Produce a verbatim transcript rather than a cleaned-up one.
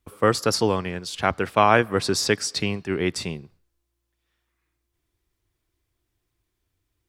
First Thessalonians chapter five, verses sixteen through eighteen.